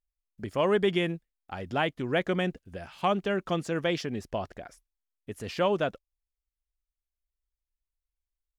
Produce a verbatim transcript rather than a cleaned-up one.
Before we begin, I'd like to recommend the Hunter Conservationist podcast. It's a show that